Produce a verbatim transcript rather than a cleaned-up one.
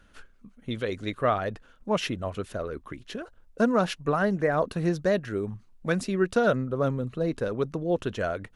he vaguely cried. Was she not a fellow creature? And rushed blindly out to his bedroom, whence he returned a moment later with the water-jug.